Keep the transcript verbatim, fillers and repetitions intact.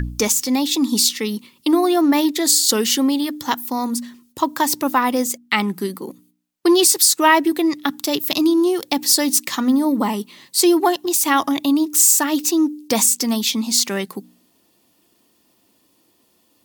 Destination History in all your major social media platforms, podcast providers, and Google. When you subscribe, you'll get an update for any new episodes coming your way, so you won't miss out on any exciting Destination Historical